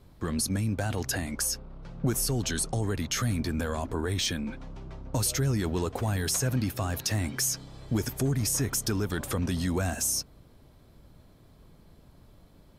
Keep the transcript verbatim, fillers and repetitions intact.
Abrams main battle tanks. With soldiers already trained in their operation, Australia will acquire seventy-five tanks, with forty-six delivered from the U S